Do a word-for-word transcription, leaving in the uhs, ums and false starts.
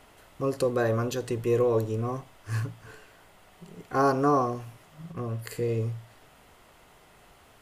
Molto bene, hai mangiato i pierogi, no? Ah no, ok.